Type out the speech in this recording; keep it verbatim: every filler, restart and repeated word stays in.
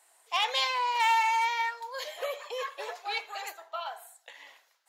É meu! Where's the bus?